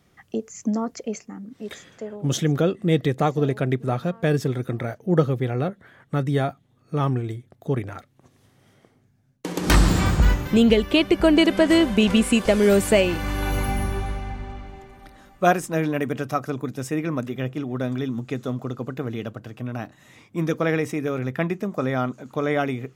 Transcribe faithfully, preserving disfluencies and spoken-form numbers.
It's not Islam, it's terrorism. முஸ்லிம்கள் நேற்றைய தாக்குதலை கண்டிப்பதாக பாரிஸில் இருக்கின்ற ஊடகவியலாளர் நதியா லாம்லிலி கூறினார். நீங்கள் கேட்டுக்கொண்டிருப்பது பிபிசி தமிழோசை. பாரிஸ் நகரில் நடைபெற்ற தாக்குதல் குறித்த செய்திகள் மத்திய கிழக்கில் ஊடகங்களில் முக்கியத்துவம் கொடுக்கப்பட்டு வெளியிடப்பட்டிருக்கின்றன. இந்த கொலைகளை செய்தவர்களை கண்டித்தும் கொலையா கொலையாளி